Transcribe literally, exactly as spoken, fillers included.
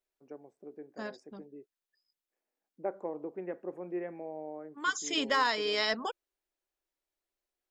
ho già mostrato interesse, certo. Quindi d'accordo, quindi approfondiremo in Ma sì, futuro dai, è ulteriormente. molto